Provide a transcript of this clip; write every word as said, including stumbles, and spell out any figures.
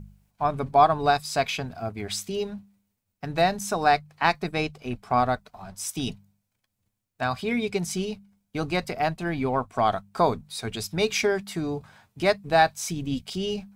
on the bottom left section of your Steam, and then select Activate a Product on Steam. Now here you can see you'll get to enter your product code. So just make sure to get that C D key